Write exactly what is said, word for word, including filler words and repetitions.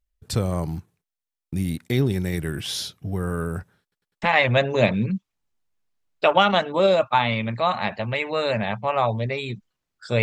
um, the alienators were ใช่มันเหมือนแต่ว่ามันเวอร์ไปมันก็อาจจะไม่เวอร์นะเพราะเราไม่ได้